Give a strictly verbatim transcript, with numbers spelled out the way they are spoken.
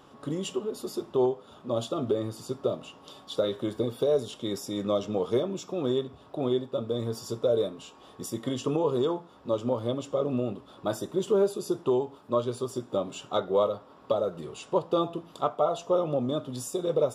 Cristo ressuscitou, nós também ressuscitamos. Está escrito em Efésios que se nós morremos com Ele, com Ele também ressuscitaremos. E se Cristo morreu, nós morremos para o mundo. Mas se Cristo ressuscitou, nós ressuscitamos agora para Deus. Portanto, a Páscoa é um momento de celebração